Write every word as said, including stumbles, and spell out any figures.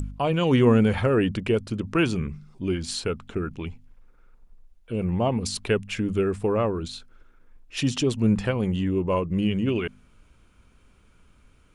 "I know you're in a hurry to get to the prison," Liz said curtly. "And Mama's kept you there for hours. She's just been telling you about me and Yulia."